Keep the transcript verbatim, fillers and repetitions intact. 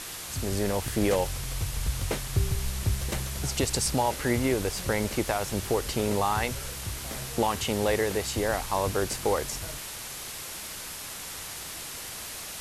It's Mizuno feel. It's just a small preview of the spring two thousand fourteen line, launching later this year at Holabird Sports.